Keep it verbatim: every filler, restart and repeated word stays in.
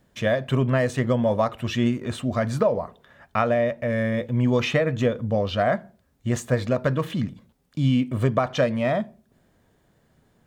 się, trudna jest Jego mowa, któż jej słuchać zdoła. Ale e, miłosierdzie Boże jest też dla pedofili. I wybaczenie